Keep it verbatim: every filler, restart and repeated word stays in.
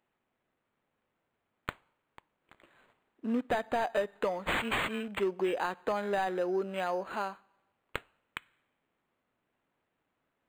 Nutata etɔ̃ sisi dzogoe atɔ̃lia le wo nɔewo xa.